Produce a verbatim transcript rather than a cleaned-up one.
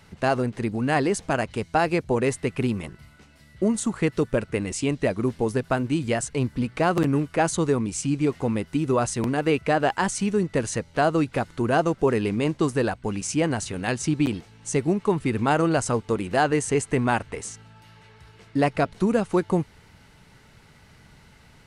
en tribunales para que pague por este crimen. Un sujeto perteneciente a grupos de pandillas e implicado en un caso de homicidio cometido hace una década ha sido interceptado y capturado por elementos de la Policía Nacional Civil, según confirmaron las autoridades este martes. La captura fue con